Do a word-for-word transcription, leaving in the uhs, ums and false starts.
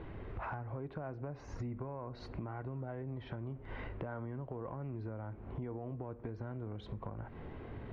حرفهای تو از بس زیباست مردم برای نشانی در میان قرآن میذارن یا با اون باد بزن درست میکنن.